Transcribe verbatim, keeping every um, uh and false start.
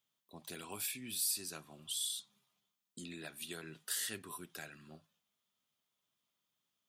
Quand elle refuse ses avances, il la viole très brutalement.